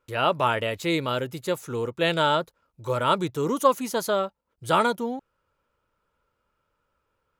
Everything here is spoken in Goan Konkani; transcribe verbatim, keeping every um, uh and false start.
ह्या भाड्याचे इमारतीच्या फ्लोर प्लॅनांत घरा भितरूच ऑफिस आसा, जाणा तूं?